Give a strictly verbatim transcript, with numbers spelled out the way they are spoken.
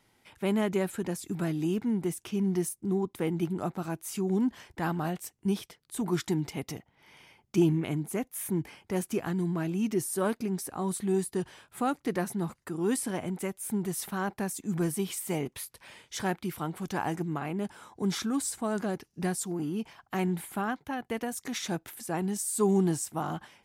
wenn er der für das Überleben des Kindes notwendigen Operation damals nicht zugestimmt hätte. Dem Entsetzen, das die Anomalie des Säuglings auslöste, folgte das noch größere Entsetzen des Vaters über sich selbst, schreibt die Frankfurter Allgemeine und schlussfolgert Dassoet, ein Vater, der das Geschöpf seines Sohnes war,